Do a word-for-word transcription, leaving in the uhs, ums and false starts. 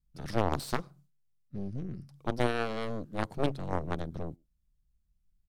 Rasa? Mm-hmm. Och det, jag kommer inte ihåg vad det beror